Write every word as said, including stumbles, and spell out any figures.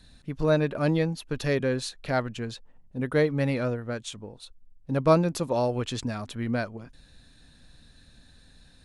He planted onions, potatoes, cabbages, and a great many other vegetables, an abundance of all which is now to be met with.